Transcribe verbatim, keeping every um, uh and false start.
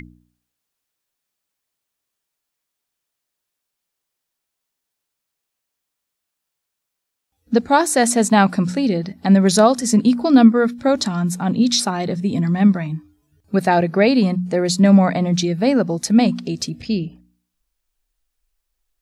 The process has now completed, and the result is an equal number of protons on each side of the inner membrane. Without a gradient, there is no more energy available to make A T P.